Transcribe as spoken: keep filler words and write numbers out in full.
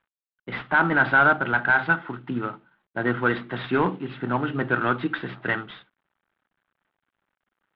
Està amenaçada per la caça furtiva, la desforestació i els fenòmens meteorològics extrems.